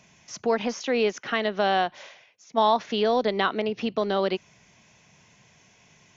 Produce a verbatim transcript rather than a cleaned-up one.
Sport history is kind of a small field and not many people know it.